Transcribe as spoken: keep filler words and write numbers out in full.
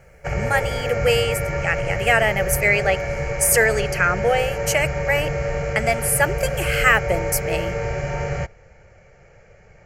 money to waste, yada, yada, yada. And I was very, like, surly tomboy chick, right? And then something happened to me